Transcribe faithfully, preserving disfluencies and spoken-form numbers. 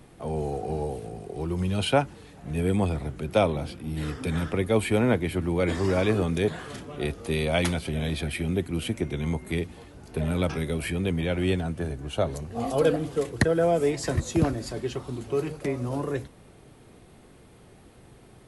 o, o, o luminosa, debemos de respetarlas y tener precaución en aquellos lugares rurales donde este, hay una señalización de cruces que tenemos que tener la precaución de mirar bien antes de cruzarlo, ¿no? Ahora, ministro, usted hablaba de sanciones a aquellos conductores que no respetan